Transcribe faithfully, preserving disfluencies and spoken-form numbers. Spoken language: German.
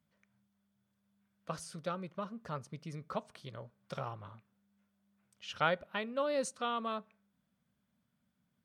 was du damit machen kannst mit diesem Kopfkino-Drama. Schreib ein neues Drama.